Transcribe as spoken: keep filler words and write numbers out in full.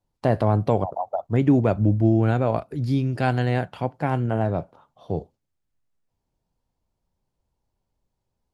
แต่ตะวันตกอะเราแบบไม่ดูแบบบูบูนะแบบว่ายิงกันอะไรอะท็อปกันอะไรแบบโห